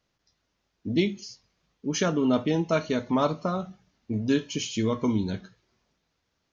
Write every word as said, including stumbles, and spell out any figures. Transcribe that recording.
Biggs usiadł na piętach jak Marta, gdy czyściła kominek.